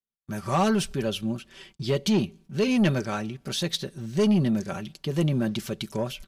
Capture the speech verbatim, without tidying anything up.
Μεγάλους πειρασμούς, γιατί δεν είναι μεγάλη, προσέξτε, δεν είναι μεγάλη και δεν είμαι αντιφατικός,